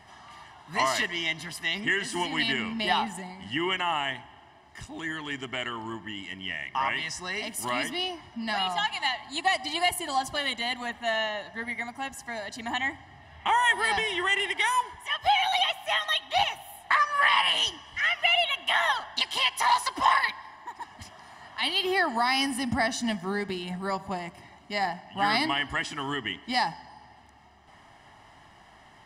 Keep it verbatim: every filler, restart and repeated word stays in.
This right. should be interesting. Here's this what we do. Amazing. Yeah. You and I, clearly the better Ruby and Yang, right? Obviously. Excuse right? me? No. What are you talking about? You guys, did you guys see the Let's Play they did with uh, Ruby Grima Clips for Achievement Hunter? All right, Ruby, yeah. you ready to go? So apparently I sound like this. I'm ready. I'm ready to go. You can't tell us apart. I need to hear Ryan's impression of Ruby real quick. Yeah, Ryan? Your, my impression of Ruby? Yeah.